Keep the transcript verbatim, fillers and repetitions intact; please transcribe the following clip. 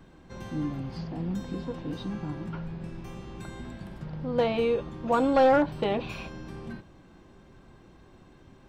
Nice. Second piece of fish in the bottom. Lay one layer of fish